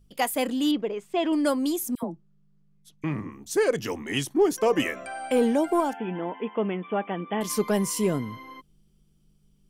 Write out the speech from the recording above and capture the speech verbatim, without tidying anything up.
significa ser libre, ser uno mismo. Mm, ser yo mismo está bien. El lobo afinó y comenzó a cantar su canción.